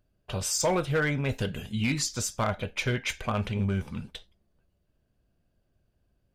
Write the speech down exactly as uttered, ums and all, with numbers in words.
A solitary method used to spark a church planting movement.